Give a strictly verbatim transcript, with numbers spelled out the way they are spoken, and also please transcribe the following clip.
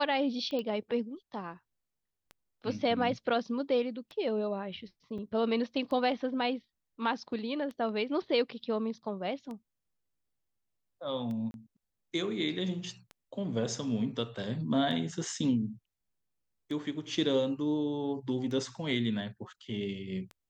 coragem de chegar e perguntar. Você é mais Uhum. próximo dele do que eu, eu acho, sim. Pelo menos tem conversas mais masculinas, talvez. Não sei o que que homens conversam. Então, eu e ele a gente conversa muito até, mas assim, eu fico tirando dúvidas com ele, né? Porque